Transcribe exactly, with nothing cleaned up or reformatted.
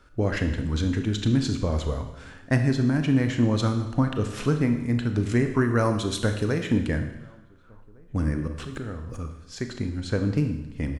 Washington was introduced to Missus Boswell, and his imagination was on the point of flitting into the vapory realms of speculation again, when a lovely girl of sixteen or seventeen came